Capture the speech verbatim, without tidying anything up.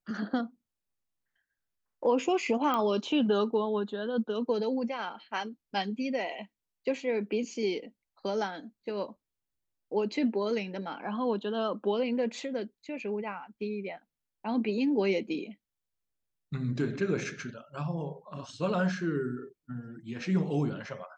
我说实话，我去德国，我觉得德国的物价还蛮低的诶，就是比起荷兰，就我去柏林的嘛，然后我觉得柏林的吃的确实物价低一点，然后比英国也低。嗯，对，这个是是的。然后呃，荷兰是嗯也是用欧元是吧？